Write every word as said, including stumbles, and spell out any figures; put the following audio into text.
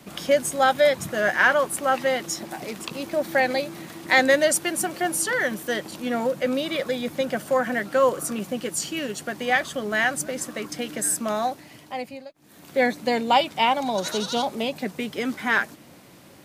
The kids love it, the adults love it, it's eco-friendly. And then there's been some concerns that, you know, immediately you think of four hundred goats and you think it's huge, but the actual land space that they take is small. And if you look, they're, they're light animals, they don't make a big impact.